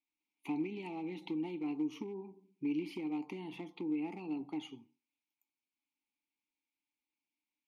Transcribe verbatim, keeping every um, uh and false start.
Familia babestu nahi baduzu, milizia batean sartu beharra daukazu.